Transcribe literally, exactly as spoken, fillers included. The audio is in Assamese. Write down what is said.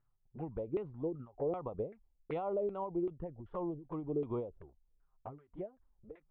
মোৰ বেগেজ লোড নকৰাৰ বাবে এয়াৰলাইনৰ বিৰুদ্ধে গোচৰ ৰুজু কৰিবলৈ গৈ আছোঁ আৰু এতিয়া বেগ